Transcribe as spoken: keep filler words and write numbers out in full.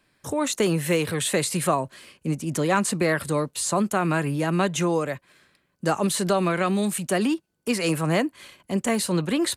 Schoorsteenvegersfestival in het Italiaanse bergdorp Santa Maria Maggiore. De Amsterdammer Ramon Vitali is een van hen en Thijs van der Brink